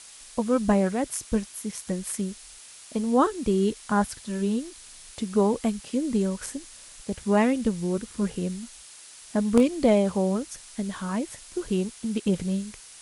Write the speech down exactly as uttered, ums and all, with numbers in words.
over by a rat's persistency, and one day asked the ring to go and kill the oxen that were in the wood for him, and bring their horns and hides to him in the evening.